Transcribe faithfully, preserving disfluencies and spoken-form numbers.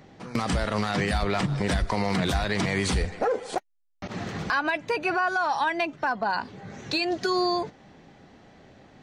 Una perra, una diabla, mira cómo me ladra y me dice আমার থেকে ভালো অনেক পাবা কিন্তু